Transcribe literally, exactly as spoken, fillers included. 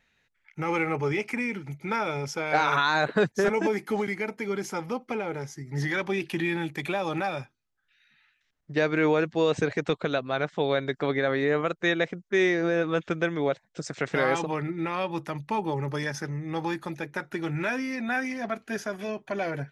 No, pero no podías escribir nada, o sea, Ah, solo podías comunicarte con esas dos palabras, sí. Ni siquiera podías escribir en el teclado, nada. ya, pero igual puedo hacer gestos con las manos, pues bueno, como que la mayor parte de la gente va va a entenderme igual, entonces prefiero No, eso. pues no, pues tampoco, no podías hacer, no podías contactarte con nadie, nadie aparte de esas dos palabras.